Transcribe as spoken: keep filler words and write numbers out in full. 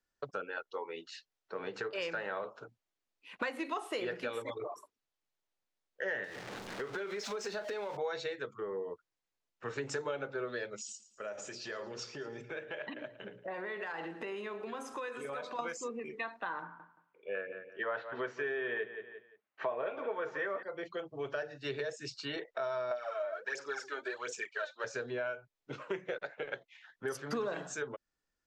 Alta, né, atualmente. Atualmente é o que está em É. alta. Mas e você? E Do que que aquela. você gosta? É, eu pelo visto você já tem uma boa agenda pro, pro fim de semana, pelo menos, para assistir alguns filmes, né? É verdade, tem algumas coisas Eu que eu acho que posso você. resgatar. Eu acho que você. Falando com você, eu acabei ficando com vontade de reassistir a dez coisas que eu dei a você, que eu acho que vai ser a minha. Meu filme do fim de Sua. semana.